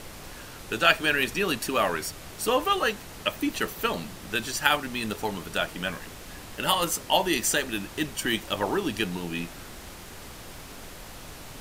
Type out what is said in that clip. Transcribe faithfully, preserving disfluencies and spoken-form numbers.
The documentary is nearly two hours, so it felt like a feature film that just happened to be in the form of a documentary. It has all the excitement and intrigue of a really good movie,